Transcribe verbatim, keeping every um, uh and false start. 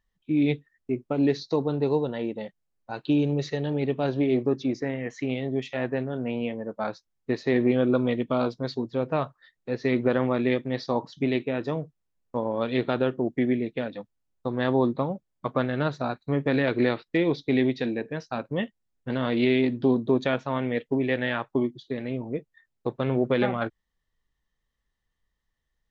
कि एक बार लिस्ट तो अपन देखो बना ही रहे हैं। बाकी इनमें से ना मेरे पास भी एक दो चीजें ऐसी हैं जो शायद है ना नहीं है मेरे पास। जैसे भी मतलब मेरे पास मैं सोच रहा था जैसे गर्म वाले अपने सॉक्स भी लेके आ जाऊं और एक आधा टोपी भी लेके आ जाऊं। तो मैं बोलता हूँ अपन है ना साथ में पहले अगले हफ्ते उसके लिए भी चल लेते हैं साथ में। है ना, ये दो दो चार सामान मेरे को भी लेना है, आपको भी कुछ लेने ही होंगे, तो अपन वो पहले हाँ। मार्केट